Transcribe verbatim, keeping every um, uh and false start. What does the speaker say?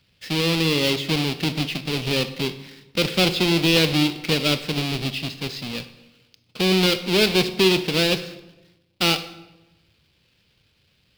e ai suoi molteplici progetti per farci un'idea di che razza di musicista sia. Con Where the Spirit Rests ha